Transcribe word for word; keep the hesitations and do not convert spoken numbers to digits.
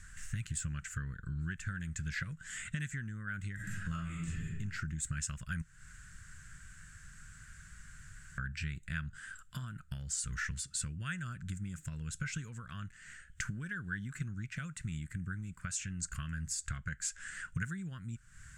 Thank you so much for returning to the show. And if you're new around here, allow me to introduce myself. I'm R J M on all socials. So why not give me a follow, especially over on Twitter, where you can reach out to me. You can bring me questions, comments, topics, whatever you want me